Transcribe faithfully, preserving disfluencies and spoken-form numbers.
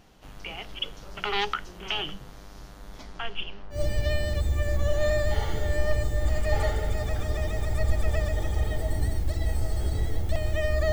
пять, блок V, один.